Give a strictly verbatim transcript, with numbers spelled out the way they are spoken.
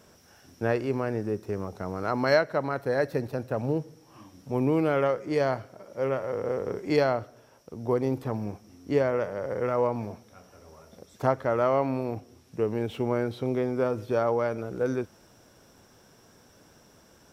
na imani zai taimaka mana. Amma ya kamata, ya cancanta mu mu nuna iya iya gwanintanmu, iya rawanmu, taka rawanmu, domin su ma sun gani za su ja wayan nan lalle